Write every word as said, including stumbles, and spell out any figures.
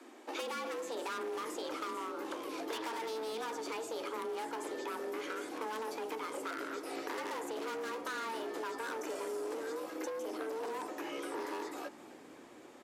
ให้ได้ทั้งสีดำและสีทองในกรณีนี้เราจะใช้สีทองเยอะกว่าสีดำนะคะเพราะว่าเราใช้กระดาษสาถ้าเกิดสีทองน้อยไปเราก็เอาสีดำ